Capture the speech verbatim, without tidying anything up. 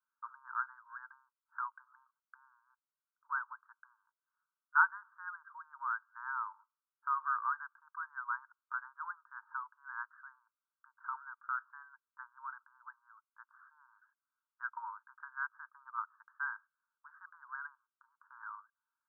I mean, are they really helping me be who I want to be? Not necessarily who you are now. However, are the people in your life, are they going to help you actually become the person that you want to be when you achieve your goals? Because that's the thing about success. We should be really detailed